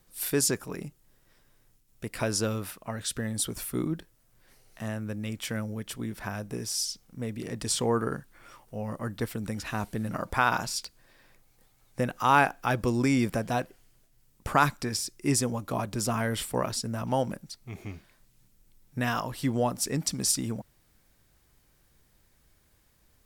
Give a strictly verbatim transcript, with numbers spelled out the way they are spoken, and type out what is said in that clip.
physically because of our experience with food and the nature in which we've had this, maybe a disorder or, or different things happen in our past, then I, I believe that that practice isn't what God desires for us in that moment. Mm-hmm. Now, he wants intimacy. He wants